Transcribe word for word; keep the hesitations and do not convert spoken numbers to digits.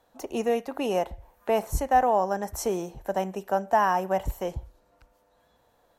I ddweud y gwir, beth sydd ar ôl yn y tŷ fyddai'n ddigon da i werthu.